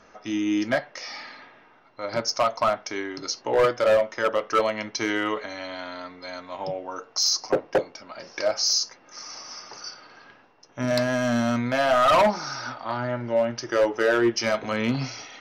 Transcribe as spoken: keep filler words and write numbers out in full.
the neck uh, headstock clamp to this board that I don't care about drilling into, and then the whole works clamped into my desk. And now I am going to go very gently